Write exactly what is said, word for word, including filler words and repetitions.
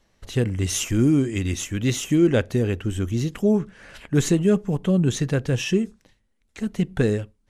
tiennent les cieux et les cieux des cieux, la terre et tout ce qui s'y trouve, le Seigneur pourtant ne s'est attaché qu'à tes pères,